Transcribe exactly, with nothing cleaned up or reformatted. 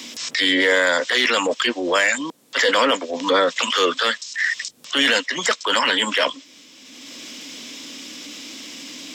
Thì đây là một cái vụ án có thể nói là một vụ thông thường thôi, tuy là tính chất của nó là nghiêm trọng.